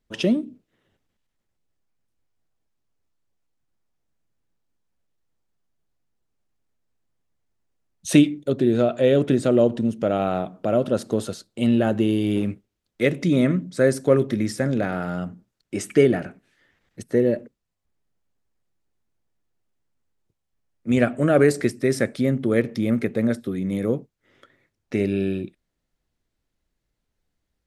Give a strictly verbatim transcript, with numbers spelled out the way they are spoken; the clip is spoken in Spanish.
blockchain. Sí, he utilizado, he utilizado la Optimus para, para otras cosas. En la de R T M, ¿sabes cuál utilizan? La Stellar. Stellar. Mira, una vez que estés aquí en tu R T M, que tengas tu dinero, te,